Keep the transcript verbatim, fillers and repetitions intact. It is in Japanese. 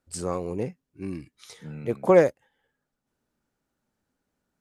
図案をね。うん。うで、こん。れ